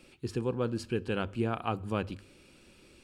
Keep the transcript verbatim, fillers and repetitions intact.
Este vorba despre terapia acvatică.